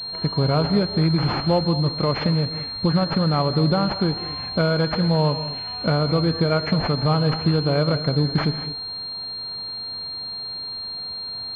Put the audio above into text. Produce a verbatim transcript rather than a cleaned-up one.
Dakle, razvija se ili za slobodno trošenje, po znacima navoda. U Danskoj, recimo, dobijete račun sa dvanaest hiljada evra kada upišete